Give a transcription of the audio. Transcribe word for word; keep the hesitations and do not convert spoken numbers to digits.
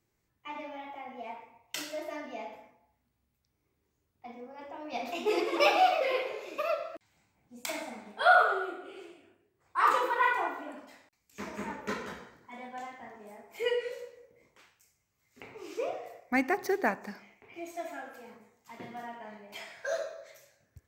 Adevărat aviat. Învăț aviat. Adevărat aviat. Adevărat aviat. Adevărat aviat. Mai dați o dată. Hristos a înviat. Adevărat aviat.